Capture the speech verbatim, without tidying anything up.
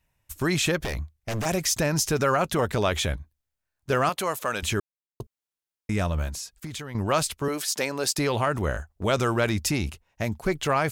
free shipping, and that extends to their outdoor collection. Their outdoor furniture the elements, featuring rust-proof stainless steel hardware, weather-ready teak, and quick-dry